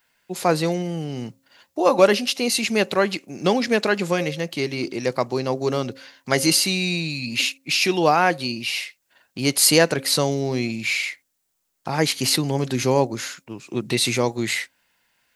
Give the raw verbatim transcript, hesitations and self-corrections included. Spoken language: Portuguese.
fazer um... Pô, agora a gente tem esses Metroid... Não os Metroidvanias, né? Que ele, ele acabou inaugurando. Mas esses estilo Hades e etc. Que são os... Ah, esqueci o nome dos jogos. Dos, desses jogos